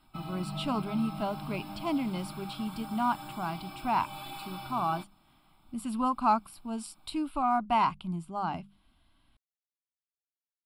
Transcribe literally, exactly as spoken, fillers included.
Over his children he felt great tenderness which he did not try to track to a cause. Missus Wilcox was too far back in his life.